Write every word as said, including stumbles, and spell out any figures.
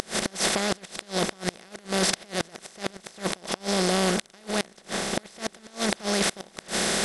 And was farther still upon the outermost head of that seventh circle all alone, I went, where sat the melancholy folk,